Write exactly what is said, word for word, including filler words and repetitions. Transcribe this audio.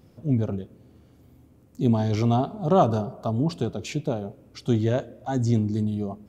умерли. И моя жена рада тому, что я так считаю, что я один для нее.